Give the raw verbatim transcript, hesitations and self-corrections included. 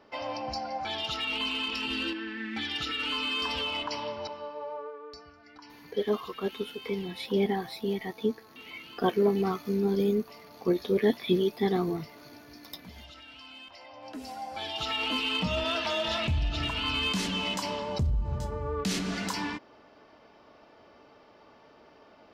Gero jokatu zuten hasiera-hasieratik Karlomagnoren kultura egitarauan.